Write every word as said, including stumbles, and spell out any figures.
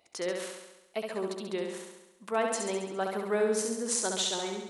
Active, echoed Edith, brightening like a rose in the sunshine.